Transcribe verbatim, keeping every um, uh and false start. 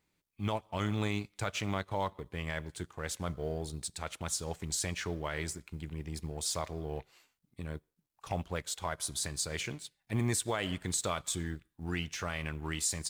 not only touching my cock, but being able to caress my balls and to touch myself in sensual ways that can give me these more subtle or, you know, complex types of sensations. And in this way, you can start to retrain and resensitize